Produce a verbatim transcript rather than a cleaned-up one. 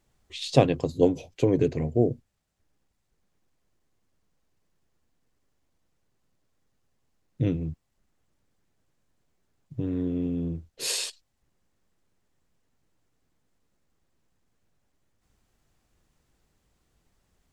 시지 않을까 너무 걱정이 되더라고. 음, 음,